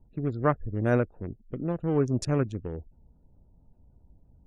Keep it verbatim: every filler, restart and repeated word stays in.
He was rapid and eloquent, but not always intelligible.